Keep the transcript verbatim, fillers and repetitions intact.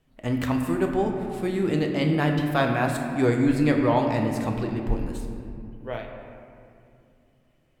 and comfortable for you in an N ninety-five mask, you are using it wrong and it's completely pointless. Right.